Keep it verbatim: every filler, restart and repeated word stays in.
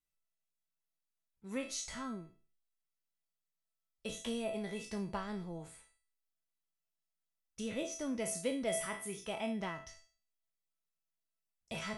Ridgetown. Ich gehe in Richtung Bahnhof. Die Richtung des Windes hat sich geändert. Er hat